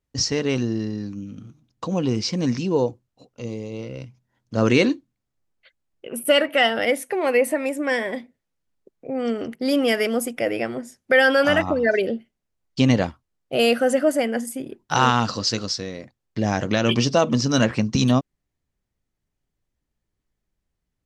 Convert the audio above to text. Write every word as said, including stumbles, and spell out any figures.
ser el, ¿cómo le decían el Divo? Eh, ¿Gabriel? Cerca, es como de esa misma mm, línea de música, digamos. Pero no, no era con Ah, Gabriel. ¿quién era? Eh, José José, no sé si... eh, Ah, José José. Claro, claro, pero yo estaba pensando en argentino.